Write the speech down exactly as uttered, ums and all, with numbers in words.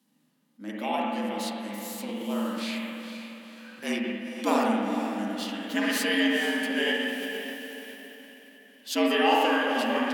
May God give us a flourish, a budding ministry. Can we say amen today? So the author is going to